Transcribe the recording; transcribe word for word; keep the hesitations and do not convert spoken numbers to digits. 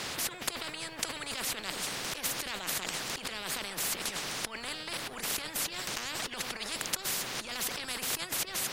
Es un tratamiento comunicacional, es trabajar y trabajar en serio, ponerle urgencia a los proyectos y a las emergencias